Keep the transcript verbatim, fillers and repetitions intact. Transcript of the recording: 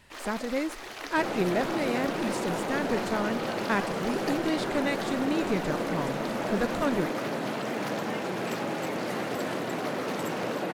Saturdays at eleven a m Eastern Standard Time at the english connection media dot com for the Conduit